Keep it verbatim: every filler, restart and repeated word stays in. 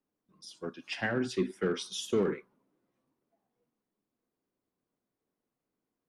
for the charity first story.